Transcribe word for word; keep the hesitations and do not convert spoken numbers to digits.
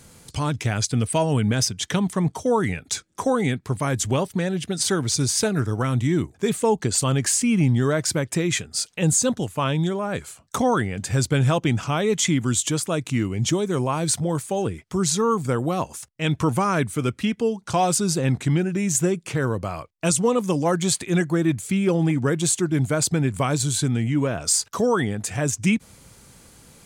Podcast and the following message come from Corient. Corient provides wealth management services centered around you. They focus on exceeding your expectations and simplifying your life. Corient has been helping high achievers just like you enjoy their lives more fully, preserve their wealth, and provide for the people, causes, and communities they care about. As one of the largest integrated fee-only registered investment advisors in the U S, Corient has deep